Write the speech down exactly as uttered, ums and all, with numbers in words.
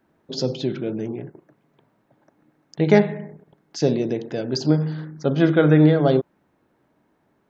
Substitute कर देंगे। ठीक है, चलिए देखते हैं अब इसमें सब्स्टिट्यूट कर देंगे। वाई